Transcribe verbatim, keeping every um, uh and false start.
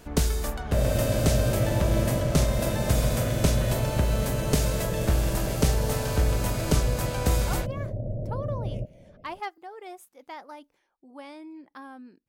Oh yeah, totally. I have noticed that like when um